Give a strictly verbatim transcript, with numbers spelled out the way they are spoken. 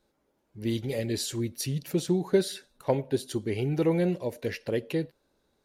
Wegen eines Suizidversuches kommt es zu Behinderungen auf der Strecke